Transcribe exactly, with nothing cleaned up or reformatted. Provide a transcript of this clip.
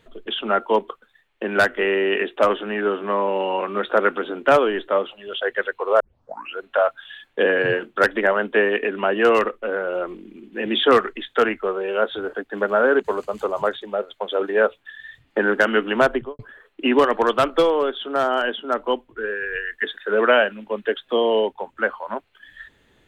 Es una COP en la que Estados Unidos no, no está representado, y Estados Unidos, hay que recordar, representa eh, prácticamente el mayor eh, emisor histórico de gases de efecto invernadero y por lo tanto la máxima responsabilidad en el cambio climático. Y bueno, por lo tanto es una es una COP eh, que se celebra en un contexto complejo, ¿no?